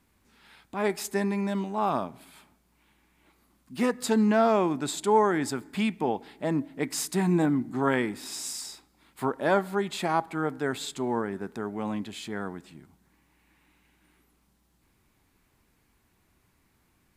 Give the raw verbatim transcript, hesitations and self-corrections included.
by extending them love. Get to know the stories of people and extend them grace for every chapter of their story that they're willing to share with you.